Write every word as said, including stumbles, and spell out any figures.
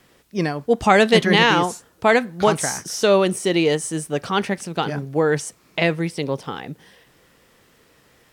you know. Well, part of it now, part of contracts. What's so insidious is the contracts have gotten yeah. worse every single time.